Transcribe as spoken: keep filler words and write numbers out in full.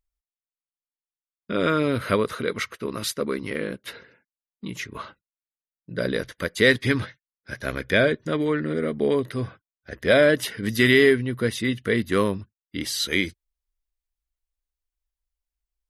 Ах, а вот хлебушка-то у нас с тобой нет. Ничего. До лета потерпим, а там опять на вольную работу. Опять в деревню косить пойдем и сыт.